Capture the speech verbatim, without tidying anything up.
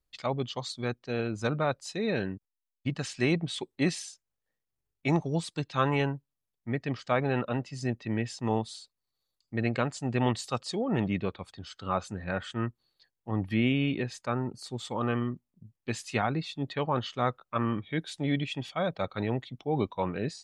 Ich glaube, Joss wird äh, selber erzählen, wie das Leben so ist in Großbritannien mit dem steigenden Antisemitismus, mit den ganzen Demonstrationen, die dort auf den Straßen herrschen und wie es dann zu so einem bestialischen Terroranschlag am höchsten jüdischen Feiertag, an Yom Kippur, gekommen ist.